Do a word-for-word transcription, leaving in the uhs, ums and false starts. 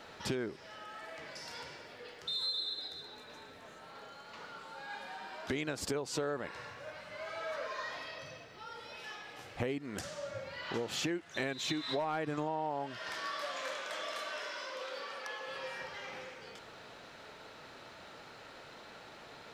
two. Bina still serving. Hayden will shoot and shoot wide and long.